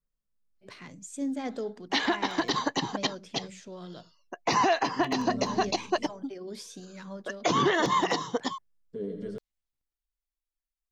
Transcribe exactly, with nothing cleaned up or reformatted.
盘，现在都不太没有听说了，可能也是一种流行，然后就对，就是